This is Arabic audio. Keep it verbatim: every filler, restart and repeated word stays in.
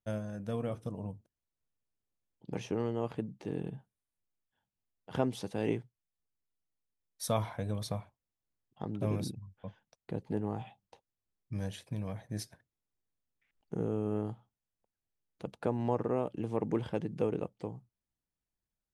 آه، دوري ابطال اوروبا. برشلونة واخد آه، خمسة تقريبا. صح، اجابه صح. الحمد خمس لله. نقاط كانت اتنين واحد. ماشي، اتنين واحد، اسال. أه... طب كم مرة ليفربول خد الدوري الأبطال؟